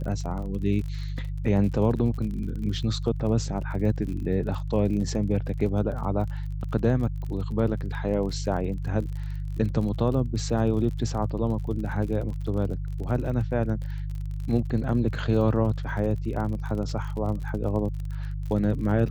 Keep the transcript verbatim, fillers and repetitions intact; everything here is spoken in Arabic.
أسعى وليه. يعني أنت برضه ممكن مش نسقطها بس على الحاجات ال- الأخطاء اللي الإنسان بيرتكبها، لا، على إقدامك وإقبالك للحياة والسعي. أنت هل أنت مطالب بالسعي وليه بتسعى طالما كل حاجة مكتوبة لك؟ وهل أنا فعلا ممكن أملك خيارات في حياتي، أعمل حاجة صح وأعمل حاجة غلط وأنا معايا